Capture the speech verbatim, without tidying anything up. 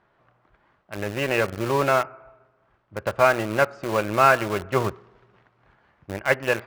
الذين يبذلون بتفاني النفس والمال والجهد من أجل